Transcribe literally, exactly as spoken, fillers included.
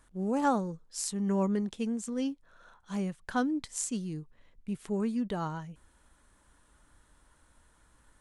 "Well, Sir Norman Kingsley, I have come to see you before you die."